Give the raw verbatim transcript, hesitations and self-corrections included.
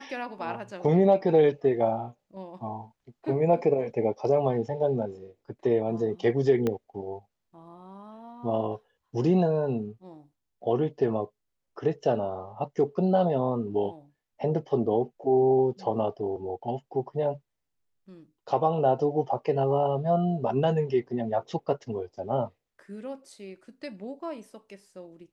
학교라고 어, 말하자고. 국민학교 다닐 때가, 어, 어, 국민학교 다닐 때가 가장 많이 생각나지. 그때 완전히 아, 개구쟁이였고, 아, 막, 우리는 어, 어릴 때 막 그랬잖아. 학교 끝나면 뭐 어, 핸드폰도 없고, 음, 전화도 뭐 없고, 그냥 음. 가방 놔두고 밖에 나가면 만나는 게 그냥 약속 같은 거였잖아. 그렇지. 그때 뭐가 있었겠어, 우리